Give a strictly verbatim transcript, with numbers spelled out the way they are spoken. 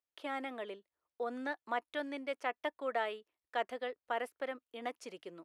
ആഖ്യാനങ്ങളിൽ ഒന്ന് മറ്റൊന്നിന്റെ ചട്ടക്കൂടായി കഥകൾ പരസ്പരം ഇണച്ചിരിക്കുന്നു.